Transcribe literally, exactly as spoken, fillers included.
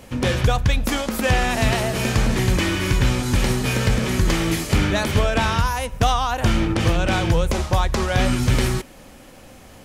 There's nothing to upset. That's what I thought, but I wasn't quite correct.